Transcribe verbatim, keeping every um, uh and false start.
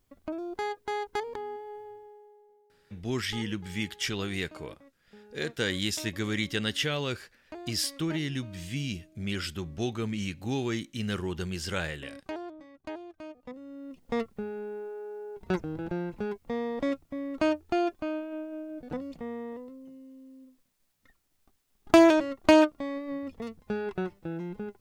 Божьей любви к человеку. Это, если говорить о началах, история любви между Богом Иеговой и народом Израиля.